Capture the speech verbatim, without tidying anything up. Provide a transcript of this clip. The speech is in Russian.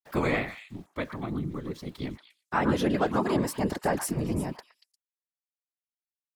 таковые, поэтому они были всякие. А они жили в одно время с неандертальцами или нет?